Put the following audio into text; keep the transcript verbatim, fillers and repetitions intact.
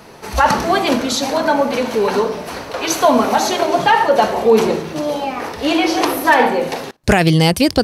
Подходим к пешеходному переходу. И что мы, машину вот так вот обходим? Нет. Или же сзади? Правильный ответ